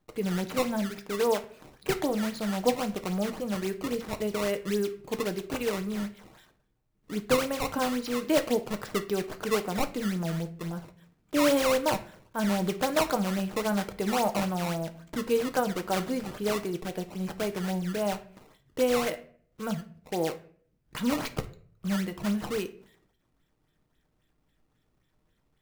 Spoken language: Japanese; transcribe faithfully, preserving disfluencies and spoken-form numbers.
っていうのももちろんなんですけど、結構ね、そのご飯とかも美味しいのでゆっくりされることができるように、ゆっくりめの感じでこう客席を作ろうかなっていうふうにも思ってます。で、まあ、あの、物販なんかもね、急がなくても、あの、休憩時間とか随時開いてる形にしたいと思うんで、で、まあ、こう、楽しく飲んで楽しい